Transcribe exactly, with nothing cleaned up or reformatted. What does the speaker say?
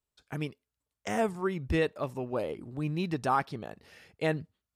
I mean, every bit of the way we need to document. And